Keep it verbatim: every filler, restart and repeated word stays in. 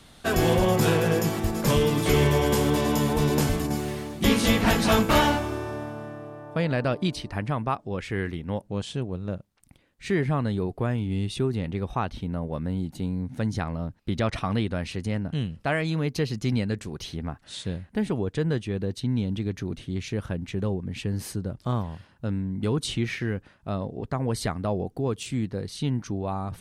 我们口中一起弹唱吧。欢迎来到一起弹唱吧，我是李诺，我是文乐。事实上呢，有关于修剪这个话题呢，我们已经分享了比较长的一段时间了。嗯，当然因为这是今年的主题嘛。是。但是我真的觉得今年这个主题是很值得我们深思的。哦。嗯，尤其是呃，我当我想到我过去的信主啊、